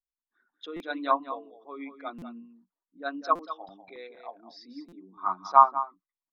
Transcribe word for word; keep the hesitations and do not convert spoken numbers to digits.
最近有冇去近印洲塘嘅牛屎湖行山？